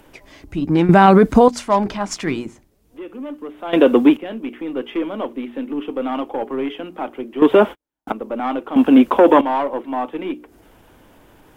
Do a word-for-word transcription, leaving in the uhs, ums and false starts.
Pete Nimval reports from Castries. The agreement was signed at the weekend between the chairman of the Saint Lucia Banana Corporation, Patrick Joseph, and the banana company Cobamar of Martinique.